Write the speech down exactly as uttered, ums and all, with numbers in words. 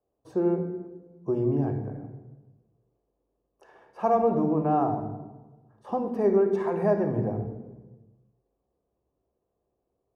것을 의미할까요? 사람은 누구나 선택을 잘 해야 됩니다.